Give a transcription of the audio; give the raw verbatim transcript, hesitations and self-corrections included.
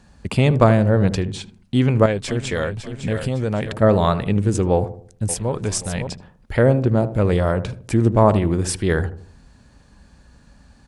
They came by an hermitage, even by a churchyard. There came the knight Garlon, invisible, and smote this knight, Perrin de Montbelliard, through the body with a spear.